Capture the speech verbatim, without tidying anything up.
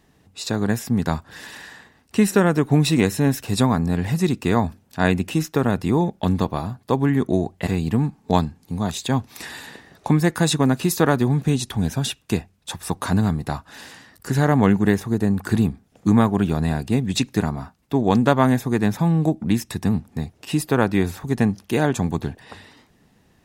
시작을 했습니다. 키스더라디오 공식 에스엔에스 계정 안내를 해드릴게요. 아이디 키스더라디오 언더바 더블유오엘의 이름 원인 거 아시죠? 검색하시거나 키스더라디오 홈페이지 통해서 쉽게 접속 가능합니다. 그 사람 얼굴에 소개된 그림, 음악으로 연애하기의 뮤직 드라마, 또 원다방에 소개된 선곡 리스트 등 네, 키스더라디오에서 소개된 깨알 정보들